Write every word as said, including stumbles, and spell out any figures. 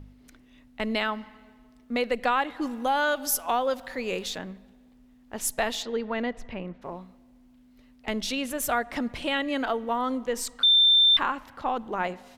And now, may the God who loves all of creation, especially when it's painful, and Jesus, our companion along this path called life,